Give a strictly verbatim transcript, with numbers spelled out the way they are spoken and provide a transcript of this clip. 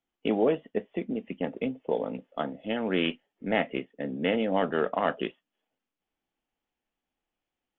He was a significant influence on Henri Matisse and many other artists.